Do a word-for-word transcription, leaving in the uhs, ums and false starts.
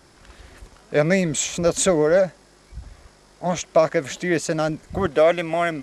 Er memes na tsore. Ons pak e vështirë se na kur dalim marrim